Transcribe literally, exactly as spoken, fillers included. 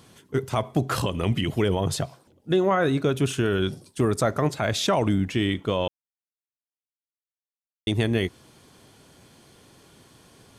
它不可能比互联网小。另外一个就是就是在刚才效率这个，今天这个